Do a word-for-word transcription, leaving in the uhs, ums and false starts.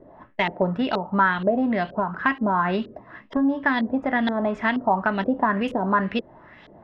แต่ผลที่ออกมาไม่ได้เหนือความคาดหมายทั้งนี้การพิจารณาในชั้นของกรรมาธิการวิสามัญพิจารณา